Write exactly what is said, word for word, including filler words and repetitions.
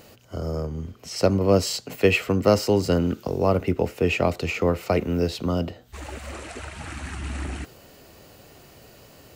Um, some of us fish from vessels, and a lot of people fish off the shore fighting this mud.